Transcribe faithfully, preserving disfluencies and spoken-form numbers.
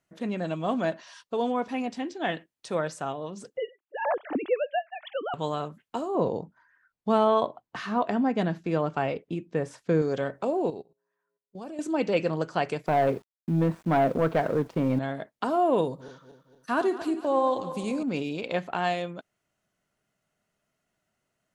opinion in a moment, but when we're paying attention our, to ourselves, level of, oh, well, how am I going to feel if I eat this food? Or, oh, what is my day going to look like if I miss my workout routine? Or, oh, how do people view me if I'm